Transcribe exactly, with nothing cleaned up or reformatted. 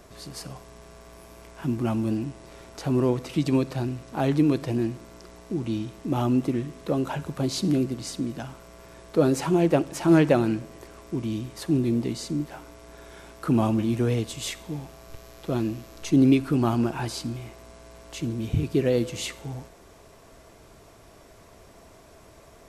한 분 한 분 참으로 드리지 못한, 알지 못하는 우리 마음들 또한 갈급한 심령들이 있습니다. 또한 상할, 당, 상할 당한 우리 성도님도 있습니다. 그 마음을 위로해 주시고 또한 주님이 그 마음을 아심에 주님이 해결해 주시고